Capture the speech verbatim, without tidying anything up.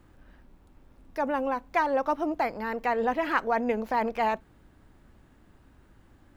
กำลังรักกันแล้วก็เพิ่งแต่งงานกันแล้วถ้าหากวันหนึ่งแฟนแก